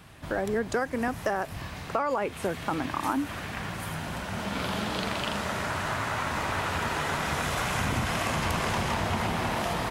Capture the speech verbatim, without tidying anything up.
Right here, dark enough that car lights are coming on.